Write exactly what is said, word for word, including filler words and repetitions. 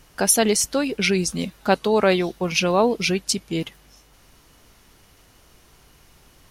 касались той жизни, которою он желал жить теперь.